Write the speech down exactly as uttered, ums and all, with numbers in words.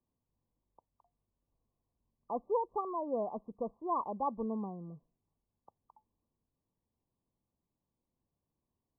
Akyire tama yɛ asikɛse a ɛda bonoman mu.